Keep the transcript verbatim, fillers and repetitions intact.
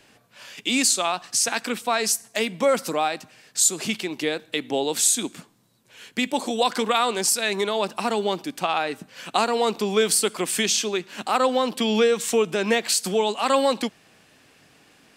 Esau sacrificed a birthright so he can get a bowl of soup. People who walk around and saying, you know what, I don't want to tithe, I don't want to live sacrificially, I don't want to live for the next world, I don't want to